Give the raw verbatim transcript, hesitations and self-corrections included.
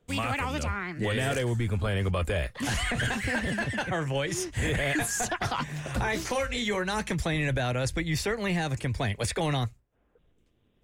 We do it all the time. Well, yeah. Now they will be complaining about that. Our voice? Yeah. Stop. All right, Courtney, you're not complaining about us, but you certainly have a complaint. What's going on?